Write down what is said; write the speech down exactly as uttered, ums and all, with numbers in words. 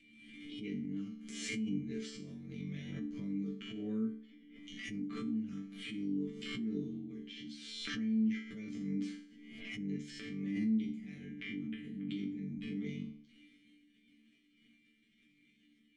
He had not seen this lovely man upon the tour, and could not feel the thrill which his strange presence and his commanding attitude had given to me.